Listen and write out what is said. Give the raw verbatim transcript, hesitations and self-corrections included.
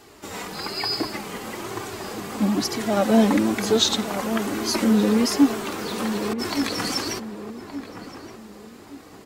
Стирабельно, це стирабельно,